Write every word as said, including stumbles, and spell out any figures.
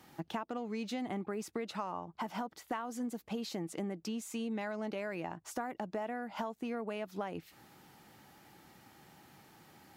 Capital Region and Bracebridge Hall have helped thousands of patients in the D C, Maryland area start a better, healthier way of life.